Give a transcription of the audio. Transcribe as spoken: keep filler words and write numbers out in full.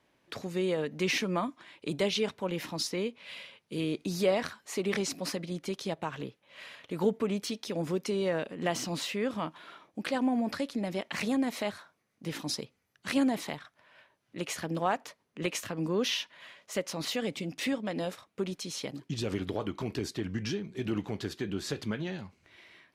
trouver euh, des chemins et d'agir pour les Français. Et hier, c'est l'irresponsabilité qui a parlé. Les groupes politiques qui ont voté euh, la censure ont clairement montré qu'ils n'avaient rien à faire des Français. Rien à faire. L'extrême droite, l'extrême gauche, cette censure est une pure manœuvre politicienne. Ils avaient le droit de contester le budget et de le contester de cette manière.